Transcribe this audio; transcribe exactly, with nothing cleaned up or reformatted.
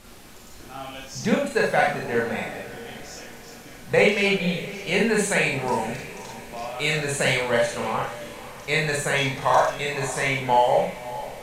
due to the fact that they're married. They may be in the same room, in the same restaurant, in the same park, in the same mall,